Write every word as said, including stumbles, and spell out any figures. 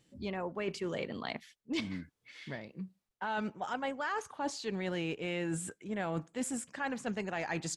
you know, way too late in life. Mm-hmm. Right. Um, my last question really is, you know, this is kind of something that I, I just